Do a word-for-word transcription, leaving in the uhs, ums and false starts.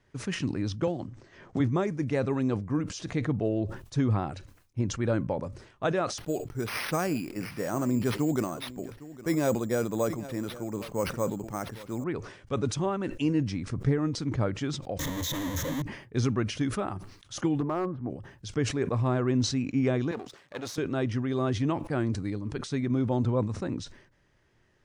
efficiently is gone. We've made the gathering of groups to kick a ball too hard. Hence, we don't bother. I doubt sport per se is down. I mean, just organised sport. Being able to go to the local tennis court or the squash club or the park is still real. But the time and energy for parents and coaches, often the same thing, is a bridge too far. School demands more, especially at the higher N C E A levels. At a certain age, you realise you're not going to the Olympics, so you move on to other things.